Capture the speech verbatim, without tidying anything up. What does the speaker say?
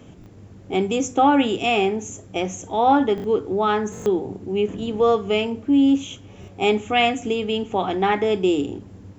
And this story ends, as all the good ones do, with evil vanquished and friends living for another day.